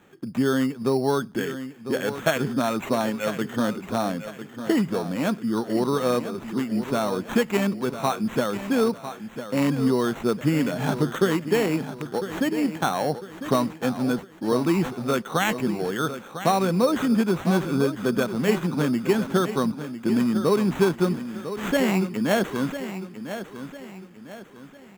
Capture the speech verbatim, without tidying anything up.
during the workday. During the yeah, work that is not a sign of the current time. Here you go, ma'am. Your order of a sweet and sour chicken with hot and sour soup and your subpoena. Have a great day. Well, Sidney Powell, Trump's infamous release the Kraken lawyer, filed a motion to dismiss the, the defamation claim against her from Dominion Voting Systems, saying, in essence,